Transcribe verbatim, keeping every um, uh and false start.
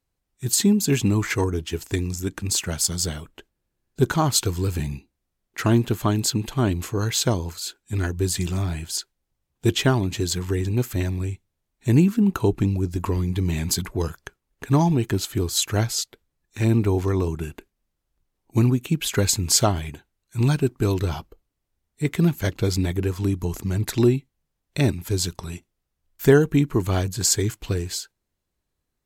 It seems there's no shortage of things that can stress us out. The cost of living, trying to find some time for ourselves in our busy lives, the challenges of raising a family, and even coping with the growing demands at work can all make us feel stressed and overloaded. When we keep stress inside and let it build up, it can affect us negatively both mentally and physically. Therapy provides a safe place